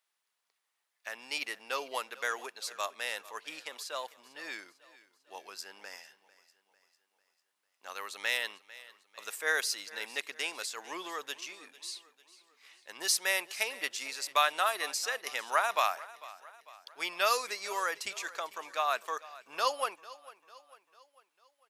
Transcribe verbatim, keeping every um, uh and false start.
and needed no one to bear witness about man, for he himself knew what was in man. Now there was a man of the Pharisees named Nicodemus, a ruler of the Jews. And this man came to Jesus by night and said to him, Rabbi, we know that you are a teacher come from God, for no one